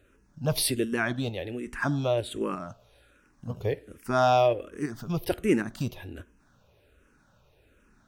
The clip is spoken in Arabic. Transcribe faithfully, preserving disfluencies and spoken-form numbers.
نفسي للاعبين يعني يتحمس و اوكي فمفتقدينه اكيد احنا.